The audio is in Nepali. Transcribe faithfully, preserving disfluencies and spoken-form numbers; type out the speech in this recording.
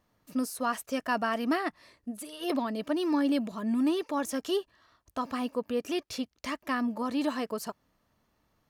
आफ्नो स्वास्थ्यका बारेमा जे भने पनि मैले भन्नु नै पर्छ कि तपाईँको पेटले ठिकठाक काम गरिरहेको छ।